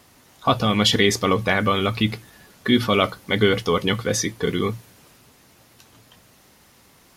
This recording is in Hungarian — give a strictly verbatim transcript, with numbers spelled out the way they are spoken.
Hatalmas rézpalotában lakik, kőfalak meg őrtornyok veszik körül.